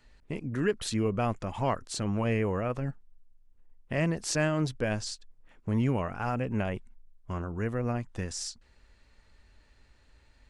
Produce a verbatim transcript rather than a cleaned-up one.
It grips you about the heart some way or other, and it sounds best when you are out at night on a river like this.